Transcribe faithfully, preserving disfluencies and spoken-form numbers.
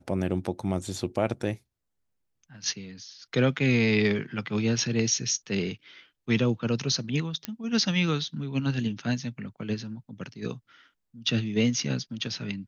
poner un poco más de su parte. Así es. Creo que lo que voy a hacer es, este, voy a ir a buscar otros amigos. Tengo unos amigos muy buenos de la infancia con los cuales hemos compartido muchas vivencias, muchas aventuras